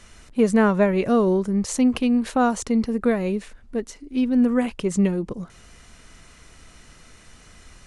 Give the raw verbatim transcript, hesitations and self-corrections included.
He is now very old and sinking fast into the grave, but even the wreck is noble.